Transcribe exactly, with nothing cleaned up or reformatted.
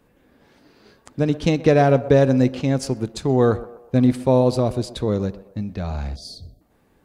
Then he can't get out of bed and they cancel the tour. Then he falls off his toilet and dies.